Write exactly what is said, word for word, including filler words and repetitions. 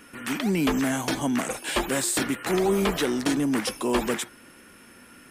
नहीं मैं हूँ हमारा, वैसे भी कोई जल्दी नहीं मुझको बच